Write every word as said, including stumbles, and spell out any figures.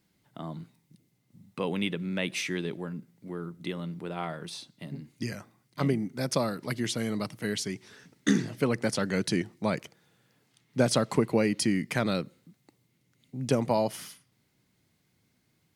Um, but we need to make sure that we're we're dealing with ours. And yeah, I mean that's our, like you're saying about the Pharisee. I feel like that's our go-to. Like that's our quick way to kind of dump off